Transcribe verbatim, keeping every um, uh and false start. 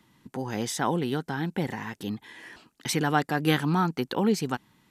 Puheissa oli jotain perääkin, sillä vaikka germantit olisivat